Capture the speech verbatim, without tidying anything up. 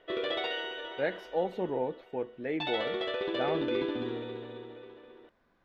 Rex also wrote for "Playboy", "Downbeat",